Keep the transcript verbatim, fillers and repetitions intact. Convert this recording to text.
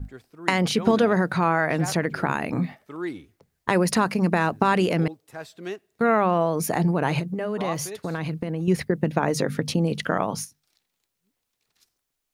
And she pulled over her car and started crying. I was talking about body image, girls, and what I had noticed when I had been a youth group advisor for teenage girls.